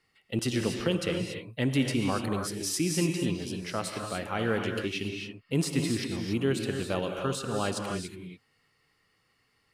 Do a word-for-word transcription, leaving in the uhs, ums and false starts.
In digital printing, M D T Marketing's seasoned team is entrusted by higher education institutional leaders to develop personalized communication